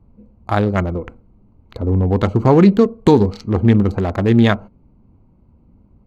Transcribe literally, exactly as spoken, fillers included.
al ganador. Cada uno vota a su favorito, todos los miembros de la academia